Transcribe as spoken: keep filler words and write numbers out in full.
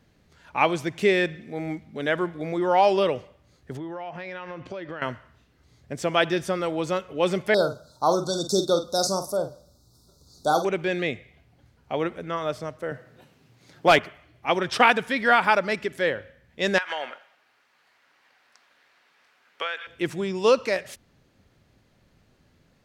I was the kid when whenever when we were all little, if we were all hanging out on the playground and somebody did something that wasn't wasn't fair, I would have been the kid go, that's not fair. That would have been me. I would have, no, that's not fair. Like, I would have tried to figure out how to make it fair in that moment. But if we look at